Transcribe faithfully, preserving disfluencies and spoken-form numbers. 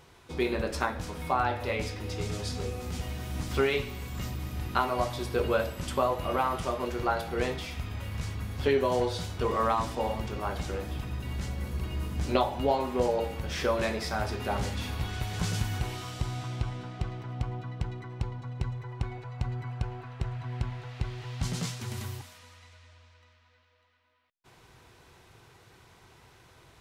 Been in the tank for five days continuously. Three analoxes that were twelve, around twelve hundred lines per inch. Three rolls that were around four hundred lines per inch. Not one roll has shown any signs of damage.